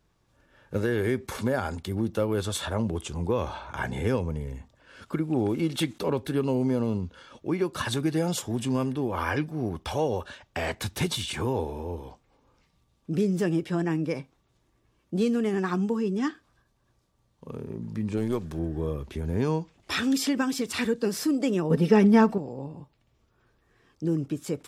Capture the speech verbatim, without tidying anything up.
근데 여기 품에 안 끼고 있다고 해서 사랑 못 주는 거 아니에요, 어머니. 그리고 일찍 떨어뜨려 놓으면은 오히려 가족에 대한 소중함도 알고 더 애틋해지죠. 민정이 변한 게 네 눈에는 안 보이냐? 어, 민정이가 뭐가 변해요? 방실방실 차렸던 순댕이 어디 갔냐고. 눈빛에